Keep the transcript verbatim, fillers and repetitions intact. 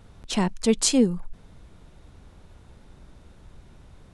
Chapter two.